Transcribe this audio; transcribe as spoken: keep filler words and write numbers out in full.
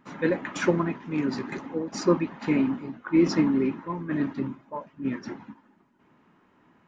Electronic music also became increasingly prominent in pop music.